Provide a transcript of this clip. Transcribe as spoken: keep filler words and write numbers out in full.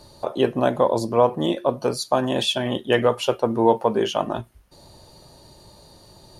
jednego o zbrodni, odezwanie się jego przeto było podejrzane.